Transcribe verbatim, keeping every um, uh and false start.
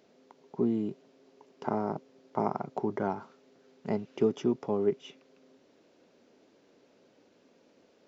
Kuih Tapak Kuda and Teochew Porridge